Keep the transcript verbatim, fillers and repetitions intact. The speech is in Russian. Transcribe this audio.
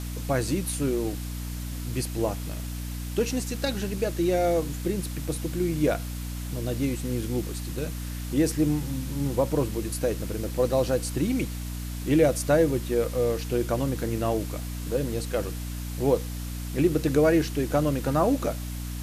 позицию бесплатную. В точности так же, ребята, я, в принципе, поступлю и я. Но, надеюсь, не из глупости, да? Если вопрос будет стоять, например, продолжать стримить или отстаивать, что экономика не наука, да, мне скажут. Вот. Либо ты говоришь, что экономика наука,